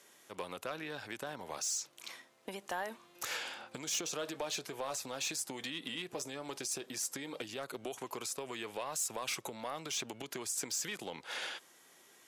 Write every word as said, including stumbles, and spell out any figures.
Ба Наталія, вітаємо вас. Вітаю. Ну що ж, раді бачити вас в нашій студії і познайомитися із тим, як Бог використовує вас, вашу команду, щоб бути ось цим світлом.